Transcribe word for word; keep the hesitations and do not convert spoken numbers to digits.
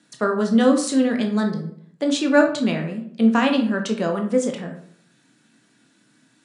Hotspur was no sooner in London than she wrote to Mary, inviting her to go and visit her.